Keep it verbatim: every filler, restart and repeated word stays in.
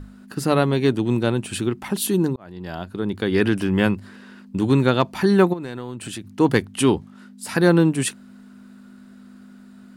그 사람에게 누군가는 주식을 팔 수 있는 거 아니냐. 그러니까 예를 들면 누군가가 팔려고 내놓은 주식도 백 주, 사려는 주식